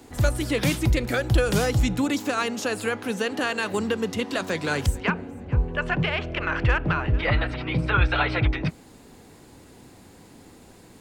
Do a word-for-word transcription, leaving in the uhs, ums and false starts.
Was ich hier rezitieren könnte, höre ich, wie du dich für einen scheiß Representer einer Runde mit Hitler vergleichst. Ja, das habt ihr echt gemacht, hört mal. Hier ändert sich nichts, der Österreicher gibt es.